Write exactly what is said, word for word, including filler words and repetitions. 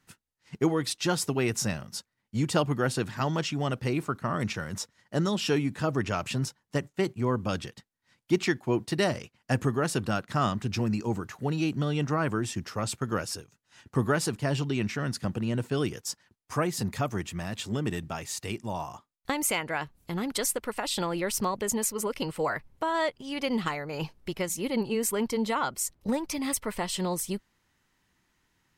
It works just the way it sounds. You tell Progressive how much you want to pay for car insurance, and they'll show you coverage options that fit your budget. Get your quote today at Progressive dot com to join the over twenty-eight million drivers who trust Progressive. Progressive Casualty Insurance Company and Affiliates. Price and coverage match limited by state law. I'm Sandra, and I'm just the professional your small business was looking for. But you didn't hire me because you didn't use LinkedIn Jobs. LinkedIn has professionals you